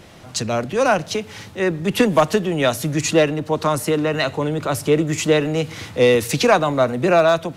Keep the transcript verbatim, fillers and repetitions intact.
Diyorlar ki bütün Batı dünyası güçlerini, potansiyellerini, ekonomik askeri güçlerini, fikir adamlarını bir araya toplayacak.